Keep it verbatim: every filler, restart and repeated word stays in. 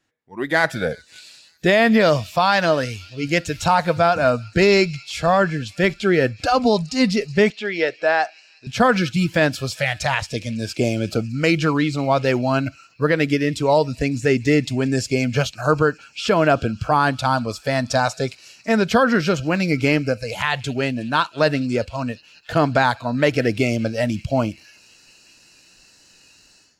What do we got today? Daniel, finally, we get to talk about a big Chargers victory, a double-digit victory at that. The Chargers defense was fantastic in this game. It's a major reason why they won. We're going to get into all the things they did to win this game. Justin Herbert showing up in prime time was fantastic. And the Chargers just winning a game that they had to win and not letting the opponent come back or make it a game at any point.